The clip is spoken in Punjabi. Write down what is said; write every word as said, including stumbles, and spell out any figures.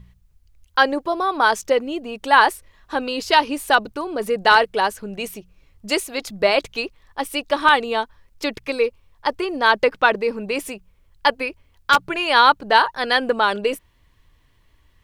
ਅਨੁਪਮਾ ਮਾਸਟਰਨੀ ਦੀ ਕਲਾਸ ਹਮੇਸ਼ਾ ਹੀ ਸਭ ਤੋਂ ਮਜ਼ੇਦਾਰ ਕਲਾਸ ਹੁੰਦੀ ਸੀ ਜਿਸ ਵਿੱਚ ਬੈਠ ਕੇ ਅਸੀਂ ਕਹਾਣੀਆਂ, ਚੁਟਕਲੇ ਅਤੇ ਨਾਟਕ ਪੜ੍ਹਦੇ ਹੁੰਦੇ ਸੀ ਅਤੇ ਆਪਣੇ ਆਪ ਦਾ ਆਨੰਦ ਮਾਣਦੇ।